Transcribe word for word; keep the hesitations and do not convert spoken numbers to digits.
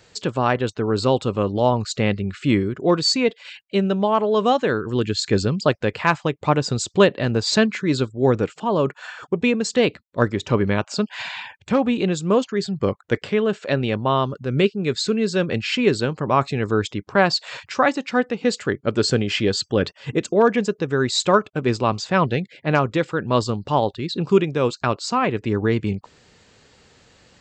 divide as the result of a long-standing feud, or to see it in the model of other religious schisms, like the Catholic-Protestant split and the centuries of war that followed, would be a mistake, argues Toby Matheson. Toby, in his most recent book, The Caliph and the Imam, The Making of Sunnism and Shi'ism from Oxford University Press, tries to chart the history of the Sunni-Shia split, its origins at the very start of Islam's founding, and how different Muslim polities, including those outside of the Arabian